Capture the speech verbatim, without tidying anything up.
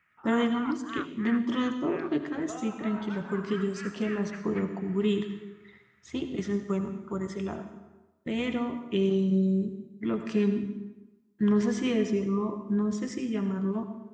Pero digamos que dentro de todo lo que cabe estoy tranquila porque yo sé que las puedo cubrir, ¿sí? Eso es bueno por ese lado. Pero eh, lo que, no sé si decirlo, no sé si llamarlo